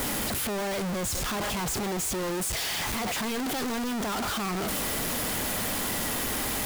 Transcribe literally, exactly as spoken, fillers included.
for this podcast mini-series at triumphant learning dot com.